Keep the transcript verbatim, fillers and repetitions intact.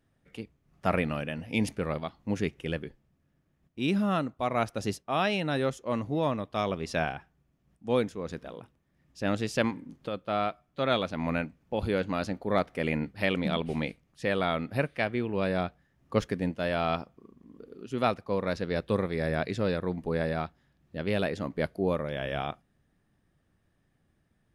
tarinoiden inspiroiva musiikkilevy. Ihan parasta, siis aina jos on huono talvisää, voin suositella. Se on siis se, tota, todella semmoinen pohjoismaisen kuratkelin helmi-albumi. Siellä on herkkää viulua ja kosketinta ja syvältä kouraisevia torvia ja isoja rumpuja ja, ja vielä isompia kuoroja. Ja